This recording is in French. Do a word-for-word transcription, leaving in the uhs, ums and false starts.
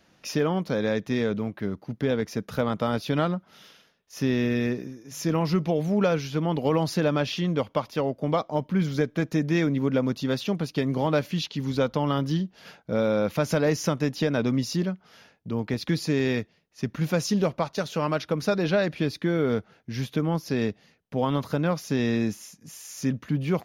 excellente. Elle a été donc coupée avec cette trêve internationale. C'est, c'est l'enjeu pour vous, là, justement, de relancer la machine, de repartir au combat. En plus, vous êtes peut-être aidé au niveau de la motivation parce qu'il y a une grande affiche qui vous attend lundi euh, face à l'A S Saint-Etienne à domicile. Donc, est-ce que c'est, c'est plus facile de repartir sur un match comme ça déjà ? Et puis, est-ce que, justement, c'est, pour un entraîneur, c'est, c'est le plus dur